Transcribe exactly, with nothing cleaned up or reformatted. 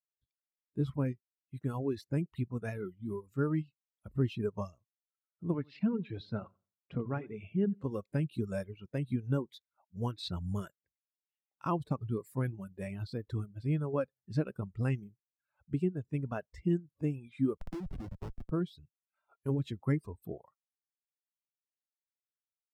This way, you can always thank people that are, you're very appreciative of. In other words, challenge yourself to write a handful of thank you letters or thank you notes once a month. I was talking to a friend one day. I said to him, I said, you know what? Instead of complaining, begin to think about ten things you appreciate about the person and what you're grateful for.